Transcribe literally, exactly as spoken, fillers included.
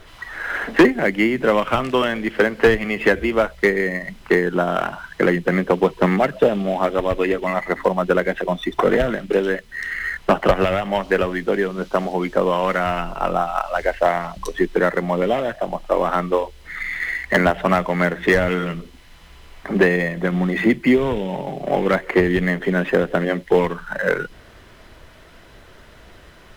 Sí, aquí trabajando en diferentes iniciativas que, que, la, que el Ayuntamiento ha puesto en marcha. Hemos acabado ya con las reformas de la Casa Consistorial. En breve nos trasladamos del auditorio donde estamos ubicados ahora a la, a la Casa Consistorial remodelada. Estamos trabajando en la zona comercial de, del municipio, obras que vienen financiadas también por el